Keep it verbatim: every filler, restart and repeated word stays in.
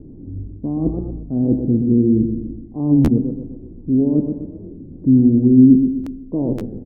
But at the end, what do we got?